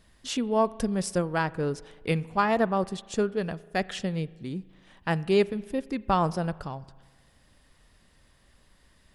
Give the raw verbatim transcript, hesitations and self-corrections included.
She walked to Mister Rackles, inquired about his children affectionately, and gave him fifty pounds on account.